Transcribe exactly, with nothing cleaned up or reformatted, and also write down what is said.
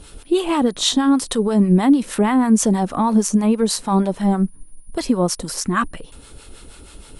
He had a chance to win many friends and have all his neighbors fond of him, but he was too snappy.